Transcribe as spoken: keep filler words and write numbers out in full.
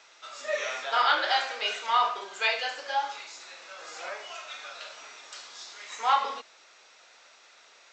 Don't underestimate small boobs, right, Jessica? Small boobs.